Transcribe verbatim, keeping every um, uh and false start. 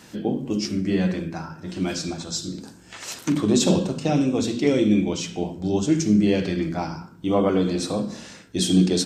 그리고 또 준비해야 된다 이렇게 말씀하셨습니다. 도대체 어떻게 하는 것이 깨어있는 것이고 무엇을 준비해야 되는가, 이와 관련해서 예수님께서